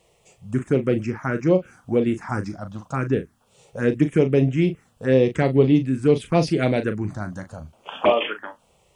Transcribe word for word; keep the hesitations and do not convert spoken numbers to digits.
دكتور بنجي حاجۆ وەلید حاجی عەبدولقادر. دکتۆر بەنجی کاک وەلید زۆر سوپاسی ئامادەبوونتان دەکەم.